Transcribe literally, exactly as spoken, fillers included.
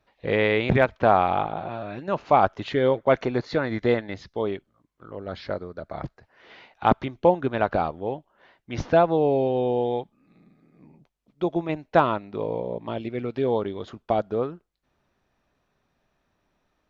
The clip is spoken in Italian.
E in realtà eh, ne ho fatti, cioè, ho qualche lezione di tennis, poi l'ho lasciato da parte. A ping pong me la cavo, mi stavo documentando, ma a livello teorico, sul paddle.